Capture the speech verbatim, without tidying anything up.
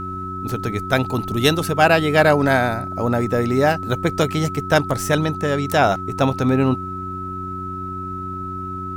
¿no es cierto?, que están construyéndose para llegar a una, a una habitabilidad, respecto a aquellas que están parcialmente habitadas. Estamos también en un